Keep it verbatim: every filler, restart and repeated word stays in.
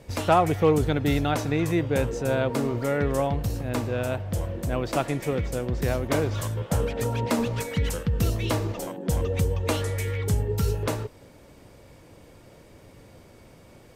Start we thought it was going to be nice and easy, but uh, we were very wrong, and uh, now we're stuck into it, so we'll see how it goes.